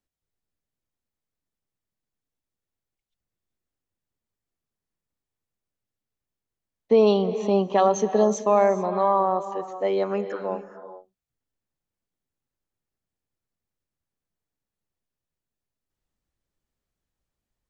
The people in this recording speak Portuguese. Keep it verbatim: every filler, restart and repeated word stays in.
Sim, sim, que ela se transforma. Nossa, esse daí é muito bom.